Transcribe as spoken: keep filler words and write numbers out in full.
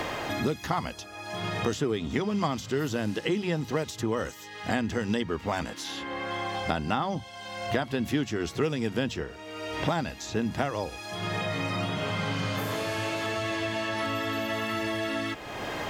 The Comet, pursuing human monsters and alien threats to Earth and her neighbor planets. And now, Captain Future's thrilling adventure, Planets in Peril.